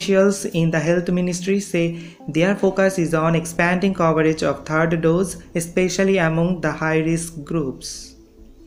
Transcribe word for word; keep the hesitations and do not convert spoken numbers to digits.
Officials in the health ministry say their focus is on expanding coverage of third dose, especially among the high-risk groups.